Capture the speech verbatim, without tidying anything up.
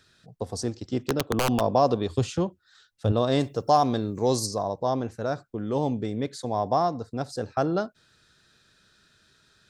وتفاصيل كتير كده كلهم مع بعض بيخشوا. فاللي هو ايه، انت طعم الرز على طعم الفراخ كلهم بيميكسوا مع بعض في نفس الحله.